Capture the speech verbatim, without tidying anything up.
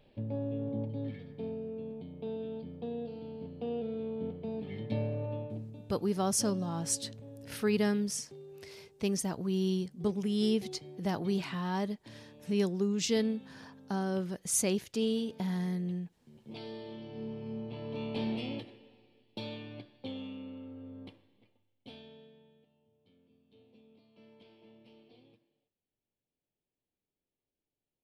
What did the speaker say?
But we've also lost freedoms, things that we believed that we had, the illusion of safety and